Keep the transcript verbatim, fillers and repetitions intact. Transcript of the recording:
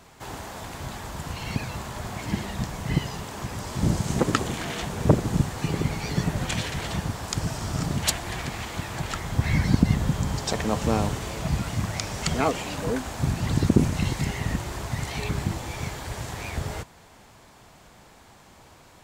Taking off now. Now she's going.